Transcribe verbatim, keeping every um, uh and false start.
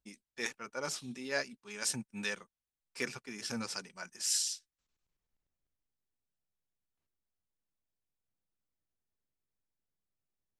y te despertaras un día y pudieras entender qué es lo que dicen los animales.